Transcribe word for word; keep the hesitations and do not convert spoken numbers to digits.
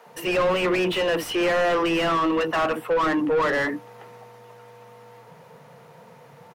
It's the only region of Sierra Leone without a foreign border.